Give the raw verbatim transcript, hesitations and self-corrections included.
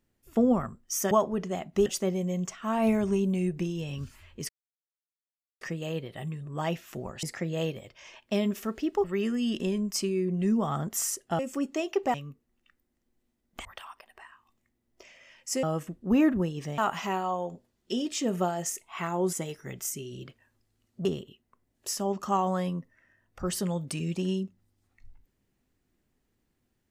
form. So what would that be? That an entirely new being is created, a new life force is created. And for people really into nuance, uh, if we think about what we're talking about, so of weird weaving, about how each of us house sacred seed, be soul calling, personal duty,